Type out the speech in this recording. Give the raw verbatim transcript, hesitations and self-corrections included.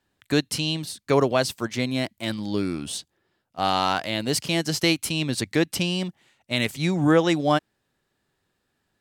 good teams go to West Virginia and lose. Uh, and this Kansas State team is a good team, and if you really want